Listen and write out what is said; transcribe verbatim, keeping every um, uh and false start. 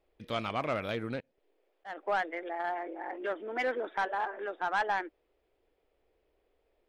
toda Navarra, ¿verdad, Irune? Tal cual, la, la, los números los, ala, los avalan.